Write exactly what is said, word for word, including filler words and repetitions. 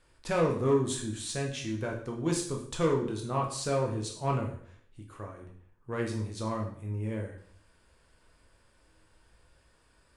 "Tell those who sent you that the wisp of tow does not sell his honor," he cried, raising his arm in the air.